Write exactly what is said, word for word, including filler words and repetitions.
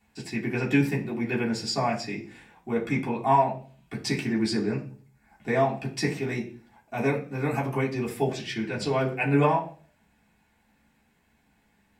because I do think that we live in a society where people aren't particularly resilient. They aren't particularly, uh, they, don't, they don't have a great deal of fortitude. And so I, and there are